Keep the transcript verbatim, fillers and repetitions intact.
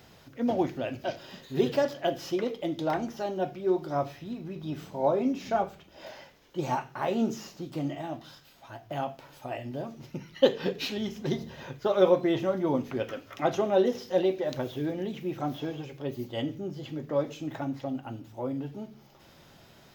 Immer ruhig bleiben. Wickert erzählt entlang seiner Biografie, wie die Freundschaft der einstigen Erb Erbfeinde schließlich zur Europäischen Union führte. Als Journalist erlebte er persönlich, wie französische Präsidenten sich mit deutschen Kanzlern anfreundeten